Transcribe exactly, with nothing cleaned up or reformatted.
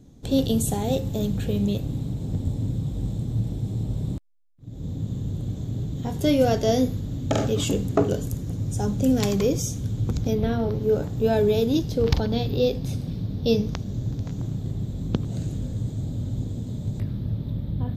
Peel inside and cream it. After you are done, it should look something like this. And now you are, you are ready to connect it in.